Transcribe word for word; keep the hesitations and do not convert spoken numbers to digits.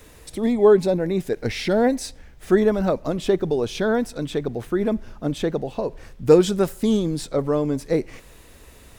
Three words underneath it: assurance, freedom, and hope. Unshakable assurance, unshakable freedom, unshakable hope. Those are the themes of Romans eight.